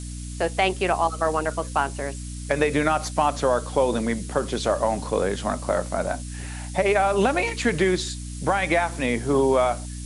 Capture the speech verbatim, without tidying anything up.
So thank you to all of our wonderful sponsors. And they do not sponsor our clothing. We purchase our own clothing. I just want to clarify that. Hey, uh, let me introduce Brian Gaffney, who uh,